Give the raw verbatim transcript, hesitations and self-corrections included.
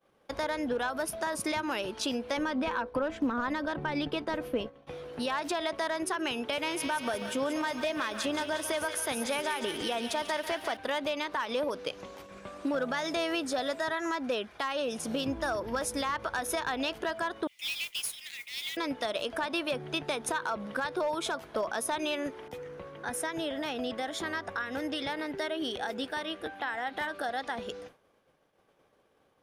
जलतरण दुरावस्था असल्यामुळे चिंतेमध्ये आक्रोश महानगरपालिकेतर्फे या जलतरणचा मेंटेनन्स बाबत जून मध्ये माजी नगरसेवक संजय गाडे यांच्यातर्फे पत्र देण्यात आले होते। मुरबालदेवी जलतरणमध्ये टाइल्स, भिंत व स्लॅब असे अनेक प्रकार तुटलेले दिसून आल्यानंतर एखादी व्यक्ती त्याचा अपघात होऊ शकतो असा निर्णय असा निर्णय निदर्शनात आणून दिल्यानंतरही अधिकारी टाळाटाळ करत आहेत।